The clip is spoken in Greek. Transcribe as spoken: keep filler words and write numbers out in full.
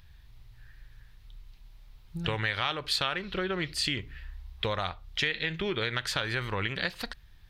Ναι. Το μεγάλο ψάρι τρώει το μιτσί. Τώρα, και εν τούτο, να ξέρεις Ευρωλίγκα,